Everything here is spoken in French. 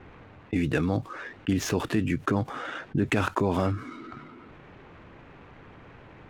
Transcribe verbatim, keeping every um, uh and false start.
Évidemment, il sortait du camp de Karkorin.